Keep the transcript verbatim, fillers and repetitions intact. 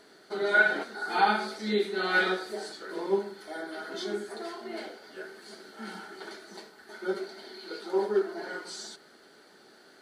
That, that's over.